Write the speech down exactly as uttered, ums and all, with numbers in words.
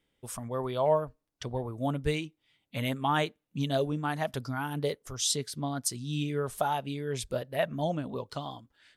from where we are to where we want to be. And it might, you know, we might have to grind it for six months, a year, five years, but that moment will come